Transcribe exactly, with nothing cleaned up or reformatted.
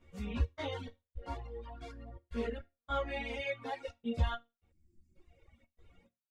फिर पावे